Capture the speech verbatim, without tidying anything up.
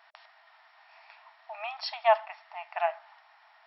Уменьши яркость на экране.